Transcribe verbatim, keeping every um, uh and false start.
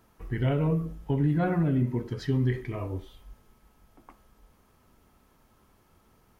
operaron obligaron a la importación de esclavos.